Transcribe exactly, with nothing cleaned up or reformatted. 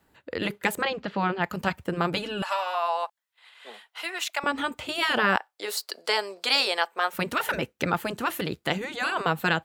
lyckas man inte få den här kontakten man vill ha. Mm. Hur ska man hantera just den grejen att man får inte vara för mycket, man får inte vara för lite? Hur gör man för att